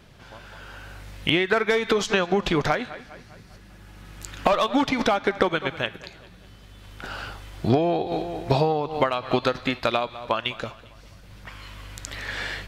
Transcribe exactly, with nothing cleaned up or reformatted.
ये इधर गई तो उसने अंगूठी उठाई और अंगूठी उठा के टोबे में फेंक दी। वो बहुत बड़ा कुदरती तालाब पानी का,